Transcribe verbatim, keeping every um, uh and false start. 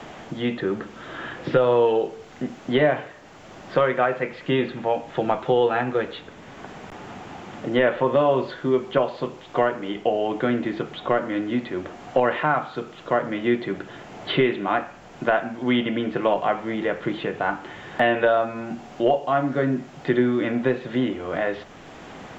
YouTube. So yeah, sorry guys, excuse for, for my poor language. And yeah, for those who have just subscribed me or going to subscribe me on YouTube or have subscribed me on YouTube, cheers mate, that really means a lot. I really appreciate that. And um, what I'm going to do in this video is